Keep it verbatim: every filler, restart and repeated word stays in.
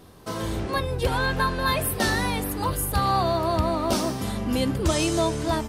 มันยอมทำลายสายสมอสอเมียนทำไมมองกลับ